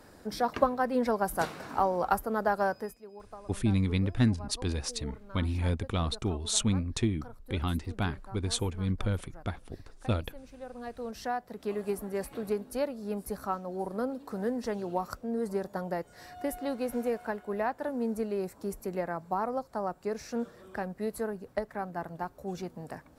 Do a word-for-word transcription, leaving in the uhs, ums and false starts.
A feeling of independence possessed him when he heard the glass doors swing to behind his back with a sort of imperfect, baffled thud.